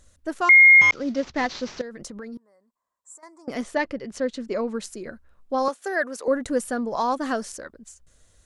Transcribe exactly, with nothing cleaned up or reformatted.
The father immediately dispatched a servant to bring him in, sending a second in search of the overseer, while a third was ordered to assemble all the house servants.